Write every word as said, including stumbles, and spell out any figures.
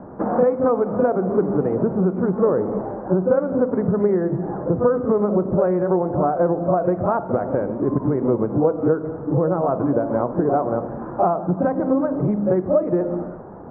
Beethoven's Seventh Symphony. This is a true story. The Seventh Symphony premiered. The first movement was played. Everyone clapped. Everyone clapped. They clapped back then in between movements. What jerks? We're not allowed to do that now. Figure that one out. Uh, the second movement, he, they played it.